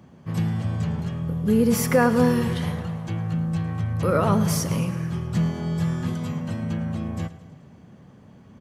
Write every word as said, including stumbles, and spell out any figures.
We discovered we're all the same.